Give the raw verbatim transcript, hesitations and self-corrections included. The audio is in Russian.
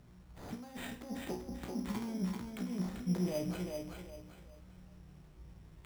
блядь, блядь.